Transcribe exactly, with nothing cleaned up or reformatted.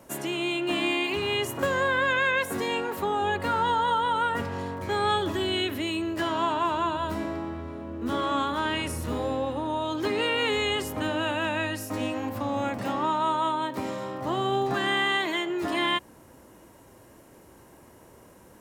Thirsting is thirsting for God, the living God. My soul is thirsting for God. Oh, when can